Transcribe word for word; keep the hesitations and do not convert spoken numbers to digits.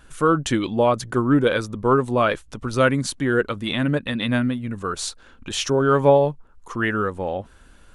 referred to lauds Garuda as the bird of life, the presiding spirit of the animate and inanimate universe, destroyer of all, creator of all.